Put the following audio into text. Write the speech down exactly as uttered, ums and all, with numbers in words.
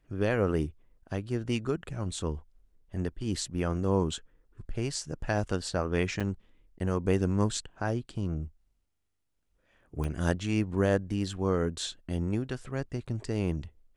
Verily, I give thee good counsel, and the peace be on those who pace the path of salvation and obey the Most High King." When Ajib read these words and knew the threat they contained,